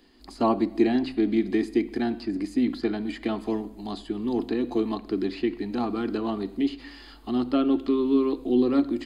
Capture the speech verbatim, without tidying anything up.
sabit direnç ve bir destek trend çizgisi yükselen üçgen formasyonunu ortaya koymaktadır şeklinde haber devam etmiş. Anahtar noktaları olarak